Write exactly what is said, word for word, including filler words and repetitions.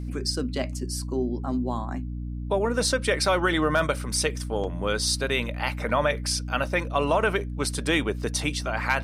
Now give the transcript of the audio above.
favourite subject at school and why? Well, one of the subjects I really remember from sixth form was studying economics, and I think a lot of it was to do with the teacher that I had